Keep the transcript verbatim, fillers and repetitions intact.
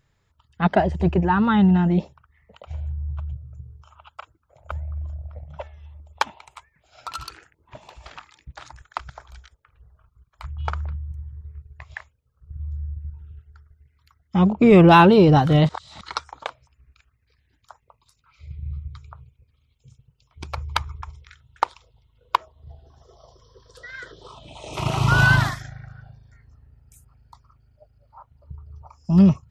Agak sedikit lama ini nanti. Aku ki lali tak deh. Hmm.